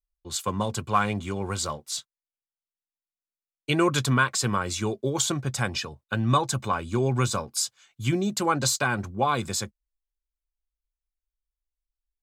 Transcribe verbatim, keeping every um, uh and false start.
for multiplying your results. In order to maximize your awesome potential and multiply your results, you need to understand why this occurs.